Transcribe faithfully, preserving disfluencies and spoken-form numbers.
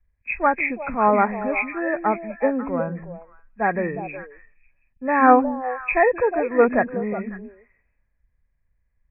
what you call a history of England, that is. Now, take a good look at me.